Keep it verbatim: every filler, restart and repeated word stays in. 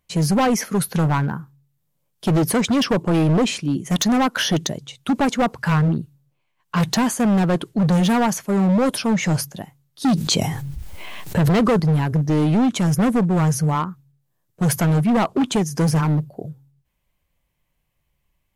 się zła i sfrustrowana. Kiedy coś nie szło po jej myśli, zaczynała krzyczeć, tupać łapkami, a czasem nawet uderzała swoją młodszą siostrę, Kicie. Pewnego dnia, gdy Julcia znowu była zła, postanowiła uciec do zamku.